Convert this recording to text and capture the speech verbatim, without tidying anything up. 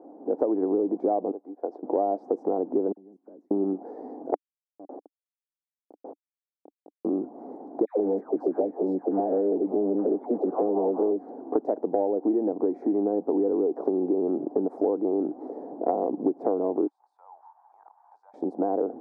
I thought we did a really good job on the defensive glass. That's not a given against that team. Um, getting extra possessions in that area of the game, but if we can turnovers, protect the ball. Like, we didn't have a great shooting night, but we had a really clean game in the floor game um, with turnovers. So, possessions matter.